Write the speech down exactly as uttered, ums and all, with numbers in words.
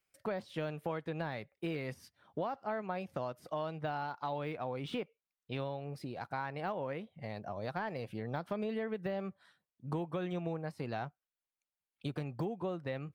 question for tonight is, what are my thoughts on the Aoi Aoi ship? Yung si Akane Aoi and Aoi Akane. If you're not familiar with them, Google nyo muna sila. You can Google them